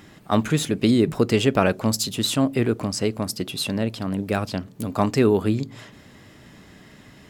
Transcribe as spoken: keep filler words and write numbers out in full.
En plus, le pays est protégé par la Constitution et le Conseil constitutionnel qui en est le gardien. Donc en théorie,